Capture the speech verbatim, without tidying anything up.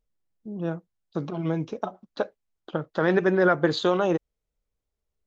Ya, totalmente. Ah, ta- claro, también depende de la persona y